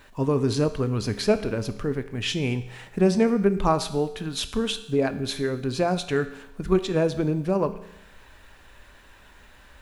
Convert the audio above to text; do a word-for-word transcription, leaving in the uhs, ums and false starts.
Although the Zeppelin was accepted as a perfect machine, it has never been possible to disperse the atmosphere of disaster with which it has been enveloped.